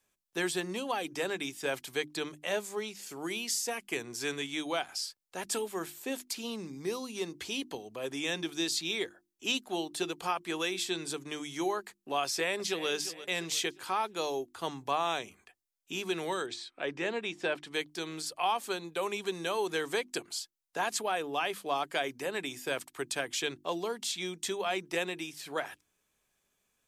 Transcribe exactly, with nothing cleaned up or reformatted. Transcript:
There's a new identity theft victim every three seconds in the U S That's over fifteen million people by the end of this year, equal to the populations of New York, Los Angeles, and Chicago combined. Even worse, identity theft victims often don't even know they're victims. That's why LifeLock Identity Theft Protection alerts you to identity threat.